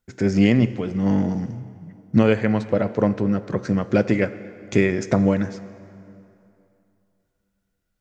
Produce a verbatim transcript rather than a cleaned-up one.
estés bien y pues no, no dejemos para pronto una próxima plática que están buenas.